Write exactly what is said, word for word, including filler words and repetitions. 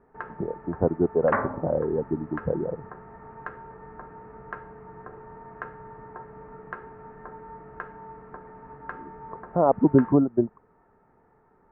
कि सर जो तेरा किस्सा है या दिल दिखा जाए। हाँ, आपको बिल्कुल बिल्कुल